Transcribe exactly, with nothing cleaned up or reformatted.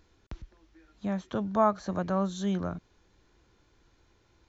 я сто баксов одолжила